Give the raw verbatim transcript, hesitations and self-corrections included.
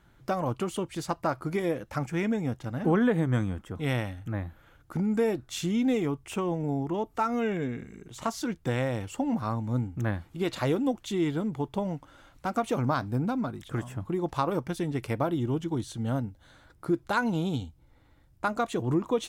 땅을 어쩔 수 없이 샀다. 그게 당초 해명이었잖아요. 원래 해명이었죠. 예. 네. 근데 지인의 요청으로 땅을 샀을 때 속마음은 네. 이게 자연 녹지는 보통 땅값이 얼마 안 된단 말이죠. 그렇죠. 그리고 바로 옆에서 이제 개발이 이루어지고 있으면 그 땅이 땅값이 오를 것이